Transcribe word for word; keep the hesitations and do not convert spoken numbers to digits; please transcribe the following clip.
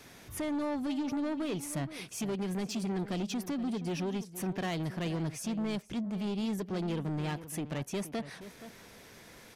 С Нового Южного Уэльса сегодня в значительном количестве будет дежурить в центральных районах Сиднея в преддверии запланированной акции протеста